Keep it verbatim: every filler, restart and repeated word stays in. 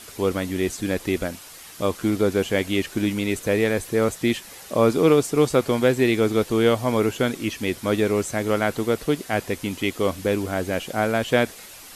kormánygyűlés szünetében. A külgazdasági és külügyminiszter jelezte azt is, az orosz Rosatom vezérigazgatója hamarosan ismét Magyarországra látogat, hogy áttekintsék a beruházás állását,